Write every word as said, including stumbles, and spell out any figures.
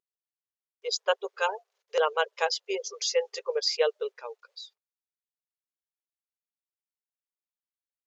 Està a tocar de la mar Càspia i és un centre comercial pel Caucas.